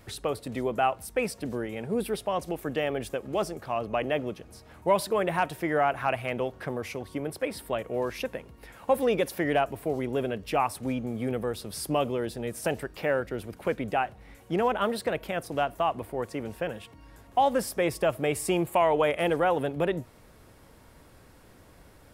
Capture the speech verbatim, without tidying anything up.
we're supposed to do about space debris and who's responsible for damage that wasn't caused by negligence. We're also going to have to figure out how to handle commercial human spaceflight or shipping. Hopefully it gets figured out before we live in a Joss Whedon universe of smugglers and eccentric characters with quippy di- You know what, I'm just gonna cancel that thought before it's even finished. All this space stuff may seem far away and irrelevant, but it